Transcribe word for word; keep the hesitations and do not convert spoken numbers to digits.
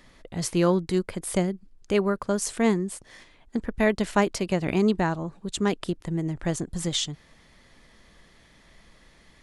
As the old Duke had said, they were close friends, and prepared to fight together any battle which might keep them in their present position.